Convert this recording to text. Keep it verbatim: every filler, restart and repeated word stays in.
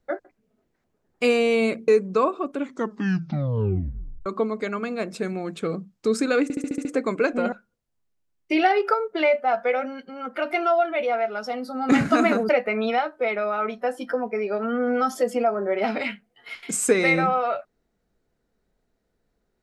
Eh, eh, dos o tres capítulos. Como que no me enganché mucho. ¿Tú sí la viste No, completa? sí la vi completa, pero n- n- creo que no volvería a verla. O sea, en su momento me gustó entretenida, pero ahorita sí como que digo, "Mm, no sé si la volvería a ver". Pero Sí.